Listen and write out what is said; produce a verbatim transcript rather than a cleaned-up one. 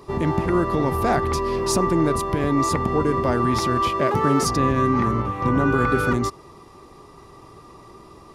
empirical effect, something that's been supported by research at Princeton and a number of different institutions.